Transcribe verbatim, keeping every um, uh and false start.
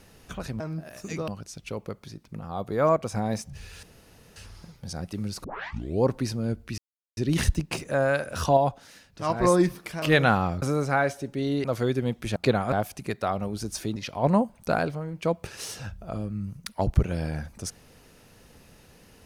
Ich mache jetzt den Job etwa seit einem halben Jahr. Das heisst, man sagt immer, es geht ein Jahr, bis man etwas richtig äh, kann. Das Abläufe kennen. Genau. Also das heisst, ich bin noch viel damit beschäftigt, genau, beschäftigt, auch noch herauszufinden, ist auch noch Teil von meinem Job. Ähm, aber äh, das